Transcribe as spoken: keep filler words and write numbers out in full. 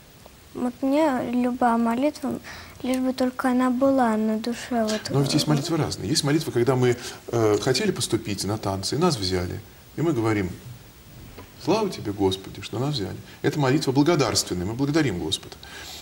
Вот мне любая молитва, лишь бы только она была на душе. Вот. Но ведь есть молитвы разные. Есть молитва, когда мы э, хотели поступить на танцы, и нас взяли. И мы говорим: слава тебе, Господи, что нас взяли. Это молитва благодарственная, мы благодарим Господа.